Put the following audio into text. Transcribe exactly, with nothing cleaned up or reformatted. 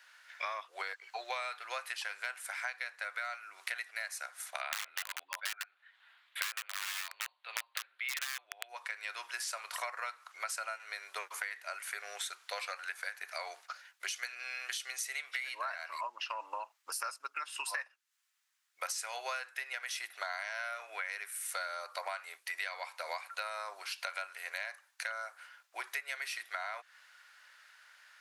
اه وهو دلوقتي شغال في حاجه تابعه لوكاله ناسا، فهو فعلا فعلا نط نطه كبيره، وهو كان يدوب لسه متخرج مثلا من دفعه ألفين وستاشر اللي فاتت، او مش من مش من سنين بعيده يعني. اه ما شاء الله، بس اثبت نفسه سهل. بس هو الدنيا مشيت معاه وعرف طبعا يبتديها واحده واحده واشتغل هناك والدنيا مشيت معاه.